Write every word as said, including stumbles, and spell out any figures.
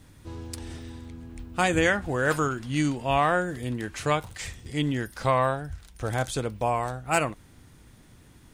Hi there, wherever you are, in your truck, in your car, perhaps at a bar, I don't know.